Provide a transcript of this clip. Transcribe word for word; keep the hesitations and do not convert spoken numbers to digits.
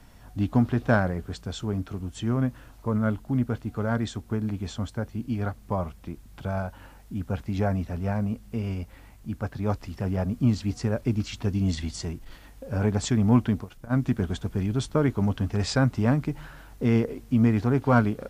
di completare questa sua introduzione con alcuni particolari su quelli che sono stati i rapporti tra i partigiani italiani e i patriotti italiani in Svizzera ed i cittadini svizzeri. Relazioni molto importanti per questo periodo storico, molto interessanti anche, e in merito alle quali